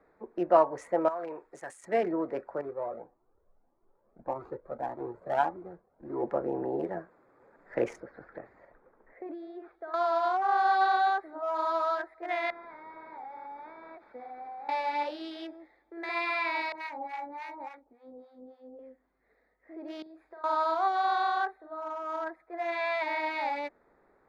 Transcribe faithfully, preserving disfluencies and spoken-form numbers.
I Bogu se molim za sve ljude koji volim. Bože podari im zdravlja, ljubavi i mira. Hristos Voskres. Hristos Voskres iz mrtvih. Hristos Voskres